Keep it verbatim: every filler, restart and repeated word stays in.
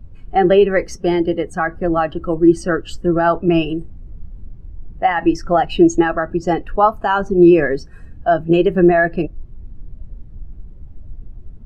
and later expanded its archaeological research throughout Maine. The Abbey's collections now represent twelve thousand years of Native American